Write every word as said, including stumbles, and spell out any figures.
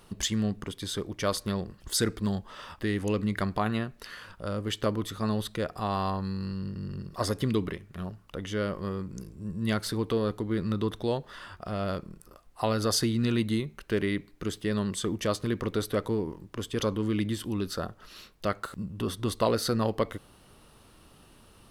přímo prostě se účastnil v srpnu ty volební kampaně ve štábu Cichanovské a, a zatím dobrý. Jo. Takže nějak si ho to jakoby nedotklo, ale zase jiní lidi, kteří prostě jenom se účastnili protestu jako prostě řadoví lidi z ulice, tak dostali se naopak